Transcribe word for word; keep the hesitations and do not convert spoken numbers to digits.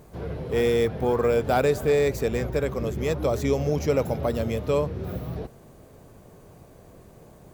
eh, por dar este excelente reconocimiento. Ha sido mucho el acompañamiento